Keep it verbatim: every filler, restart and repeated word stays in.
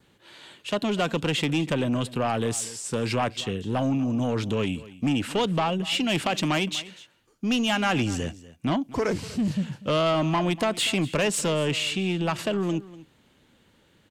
Și atunci dacă președintele nostru a ales să joace la unu nouăzeci și doi mini-fotbal și noi facem aici mini-analize, nu? Corect. M-am uitat și în presă și la felul în